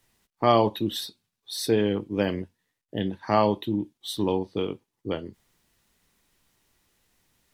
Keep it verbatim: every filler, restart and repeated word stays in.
how to serve them, and how to slaughter them.